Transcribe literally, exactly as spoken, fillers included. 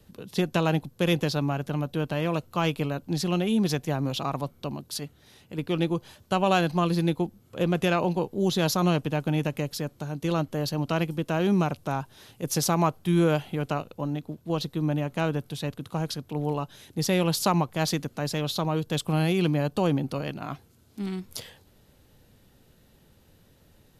tällainen niin perinteisen määritelmän työtä ei ole kaikille, niin silloin ne ihmiset jää myös arvottomaksi. Eli kyllä niin kuin, tavallaan, että mä olisin, niin kuin, en mä tiedä onko uusia sanoja, pitääkö niitä keksiä tähän tilanteeseen, mutta ainakin pitää ymmärtää, että se sama työ, jota on niin kuin vuosikymmeniä käytetty seitsemänkymmentä-kahdeksankymmentäluvulla, niin se ei ole sama käsite tai se ei ole sama yhteiskunnallinen ilmiö ja toiminto enää. Mm.